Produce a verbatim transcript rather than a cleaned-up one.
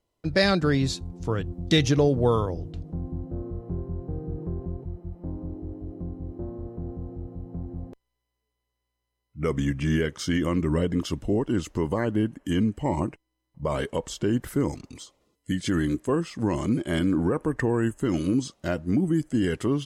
and boundaries for a digital world. W G X C underwriting support is provided in part by Upstate Films, featuring first-run and repertory films at movie theaters